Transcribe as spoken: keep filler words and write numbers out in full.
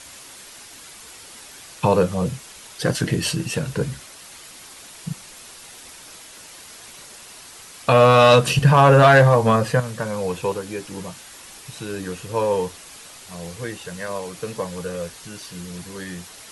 好的，好的，下次可以试一下。对，呃，其他的爱好吗？像刚刚我说的阅读嘛，就是有时候啊，我会想要增广我的知识，我就会